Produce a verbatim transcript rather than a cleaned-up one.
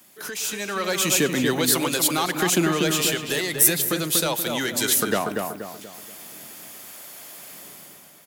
Christian in a relationship and you're with someone that's not a Christian in a relationship, they exist for themselves and you exist for God.